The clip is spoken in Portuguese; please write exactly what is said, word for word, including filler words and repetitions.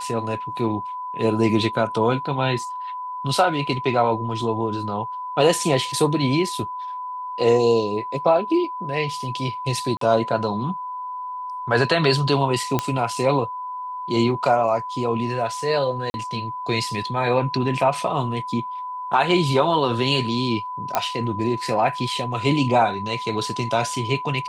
céu na época que eu era da igreja católica, mas não sabia que ele pegava alguns louvores, não. Mas assim, acho que sobre isso, é, é claro que, né, a gente tem que respeitar aí cada um, mas até mesmo tem uma vez que eu fui na célula, e aí o cara lá que é o líder da célula, né, ele tem conhecimento maior e tudo, ele tava falando, né, que a região, ela vem ali, acho que é do grego, sei lá, que chama religare, né, que é você tentar se reconectar